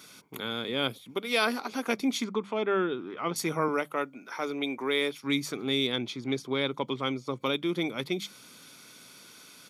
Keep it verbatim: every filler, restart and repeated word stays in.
Uh, yeah, but yeah, I, like I think she's a good fighter. Obviously, her record hasn't been great recently, and she's missed weight a couple of times and stuff. But I do think I think she,